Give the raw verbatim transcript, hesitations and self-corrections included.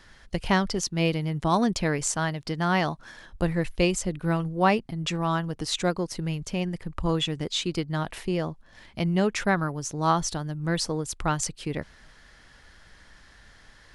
The Countess made an involuntary sign of denial, but her face had grown white and drawn with the struggle to maintain the composure that she did not feel, and no tremor was lost on the merciless prosecutor.